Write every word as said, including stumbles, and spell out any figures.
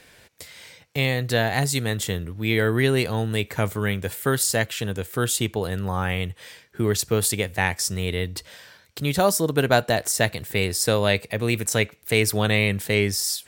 And uh, as you mentioned, we are really only covering the first section of the first people in line who are supposed to get vaccinated. Can you tell us a little bit about that second phase? So, like, I believe it's like phase one A and phase